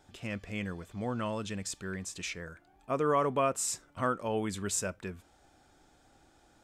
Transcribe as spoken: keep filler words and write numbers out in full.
campaigner with more knowledge and experience to share. Other Autobots aren't always receptive.